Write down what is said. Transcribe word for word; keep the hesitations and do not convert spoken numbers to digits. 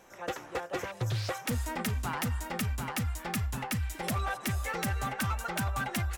खजिया Ram Vishal Nepal Nepal